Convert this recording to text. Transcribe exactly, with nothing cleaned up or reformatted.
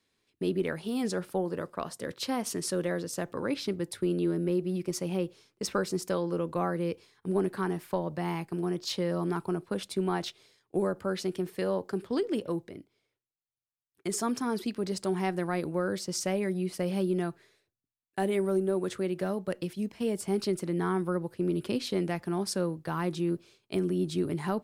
Maybe their hands are folded across their chest, and so there's a separation between you, and maybe you can say, hey, this person's still a little guarded. I'm going to kind of fall back. I'm going to chill. I'm not going to push too much. Or a person can feel completely open. And sometimes people just don't have the right words to say, or you say, hey, you know, I didn't really know which way to go. But if you pay attention to the nonverbal communication, that can also guide you and lead you and help